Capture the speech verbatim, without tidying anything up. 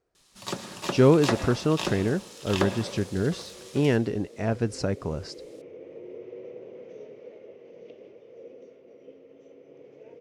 Joe is a personal trainer, a registered nurse, and an avid cyclist.